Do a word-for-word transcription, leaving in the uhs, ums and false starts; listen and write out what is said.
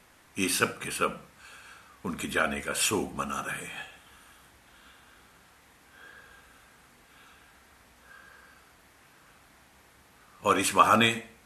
ये सब के सब उनके जाने का शोक मना रहे हैं। और इस बहाने